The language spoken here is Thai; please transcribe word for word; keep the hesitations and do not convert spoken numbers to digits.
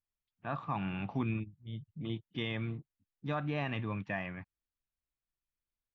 แล้วของคุณมีมีเกมยอดแย่ในดวงใจไหม